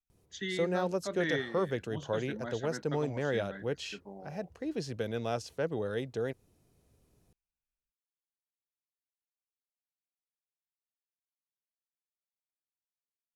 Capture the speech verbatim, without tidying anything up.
So Sì, now let's go to her nonostante victory Mosca party at sembra the essere West Des Moines famosi, Marriott, like, which I had tipo previously been in last February during